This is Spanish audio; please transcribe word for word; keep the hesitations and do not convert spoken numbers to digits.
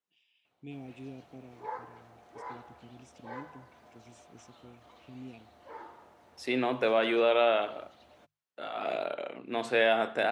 me va a ayudar para, para, pues, para tocar el instrumento. Entonces, eso fue genial. Sí, ¿no? Te va a ayudar a a, no sé, a te